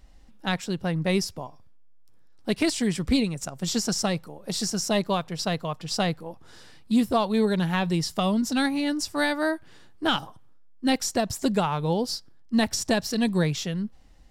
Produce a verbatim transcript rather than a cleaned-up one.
actually playing baseball. Like, history is repeating itself. It's just a cycle. It's just a cycle after cycle after cycle. You thought we were going to have these phones in our hands forever? No. Next step's the goggles. Next step's integration.